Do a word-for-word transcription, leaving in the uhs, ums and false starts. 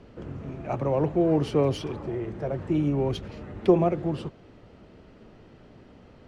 aprobar los cursos, este, estar activos, tomar cursos.